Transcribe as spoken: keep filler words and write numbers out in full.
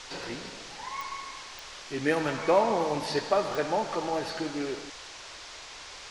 Oui. Et mais en même temps, on ne sait pas vraiment comment est-ce que le,